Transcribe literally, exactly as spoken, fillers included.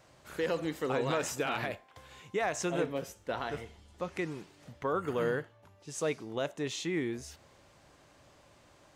Failed me for the I last must die. Time. Yeah, so the, I must die. the fucking burglar just like left his shoes.